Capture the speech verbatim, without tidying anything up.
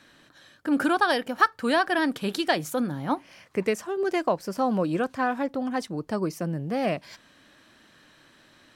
그럼 그러다가 이렇게 확 도약을 한 계기가 있었나요? 그때 설무대가 없어서 뭐 이렇다 할 활동을 하지 못하고 있었는데